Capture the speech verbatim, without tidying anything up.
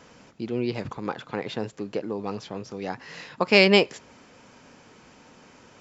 we don't really have much connections to get lobangs from, so yeah. Okay, next.